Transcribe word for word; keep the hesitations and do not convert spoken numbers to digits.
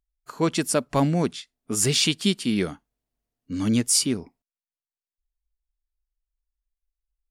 Хочется помочь, защитить ее, но нет сил.